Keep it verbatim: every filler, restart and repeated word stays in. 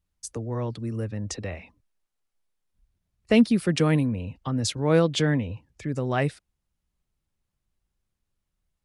It's the world we live in today. Thank you for joining me on this royal journey through the life